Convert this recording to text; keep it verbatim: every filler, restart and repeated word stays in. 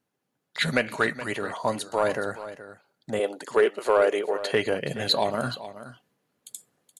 German grape breeder Hans Breiter named the grape variety Ortega in his honor.